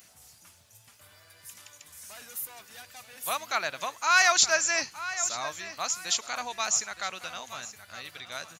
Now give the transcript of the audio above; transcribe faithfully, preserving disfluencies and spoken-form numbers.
Mas eu só vi a cabeça. Vamos, galera, vamos. Ai, a ult da Z. Salve. Nossa, não deixa o cara roubar assim na caruda não, mano. Aí, obrigado.